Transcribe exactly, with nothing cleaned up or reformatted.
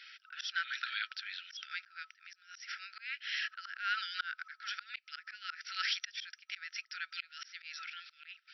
Znamenkový optimizmus. Znamenkový optimizmus asi funguje, ale áno, ona akože veľmi plakala a chcela chytať všetky tie veci, ktoré boli vlastne v jej zornom poli.